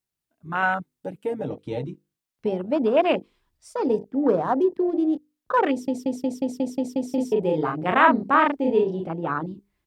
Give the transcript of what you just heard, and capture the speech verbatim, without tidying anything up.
Ma perché me lo chiedi? Per vedere se le tue abitudini corrispondono della gran parte degli italiani.